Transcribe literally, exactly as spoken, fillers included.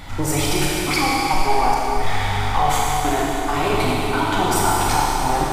Vorsichtig Motorverbot. Auf I D-Wartungsabteilungen